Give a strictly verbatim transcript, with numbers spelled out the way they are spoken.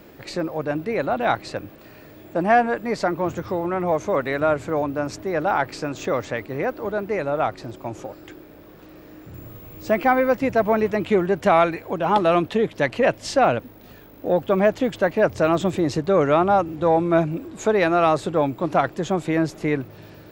och den delade axeln. Den här Nissan-konstruktionen har fördelar från den stela axelns körsäkerhet och den delade axelns komfort. Sen kan vi väl titta på en liten kul detalj, och det handlar om tryckta kretsar. Och de här tryckta kretsarna som finns i dörrarna, de förenar alltså de kontakter som finns till